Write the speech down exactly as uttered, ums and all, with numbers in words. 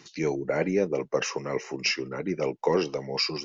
gestió horària del personal funcionari del Cos de Mossos